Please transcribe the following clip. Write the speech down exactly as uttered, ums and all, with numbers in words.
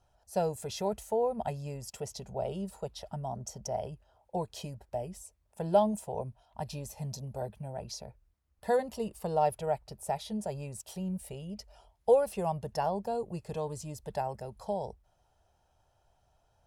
So for short form, I use Twisted Wave, which I'm on today, or Cubase. For long form, I'd use Hindenburg Narrator. Currently, for live directed sessions, I use Clean Feed, or if you're on Bidalgo, we could always use Bidalgo Call.